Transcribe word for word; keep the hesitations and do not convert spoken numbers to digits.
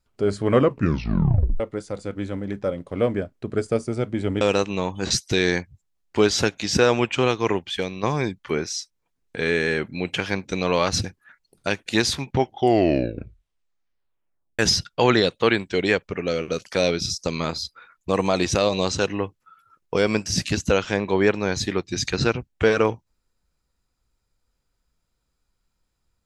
Entonces uno lo piensa para prestar servicio militar en Colombia. ¿Tú prestaste servicio La militar? verdad no, este, pues aquí se da mucho la corrupción, ¿no? Y pues eh, mucha gente no lo hace. Aquí es un poco, es obligatorio en teoría, pero la verdad cada vez está más normalizado no hacerlo. Obviamente si quieres trabajar en gobierno y así lo tienes que hacer, pero